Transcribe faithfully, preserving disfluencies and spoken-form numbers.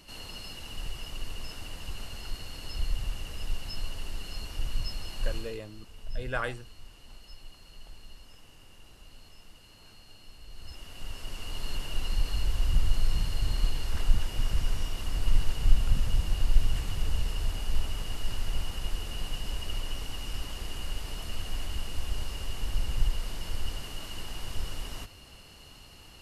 كان يعني عيلة عايزة